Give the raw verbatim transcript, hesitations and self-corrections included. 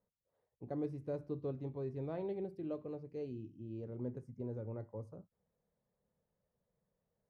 En cambio, si estás tú todo el tiempo diciendo, ay, no, yo no estoy loco, no sé qué, y, y realmente sí tienes alguna cosa.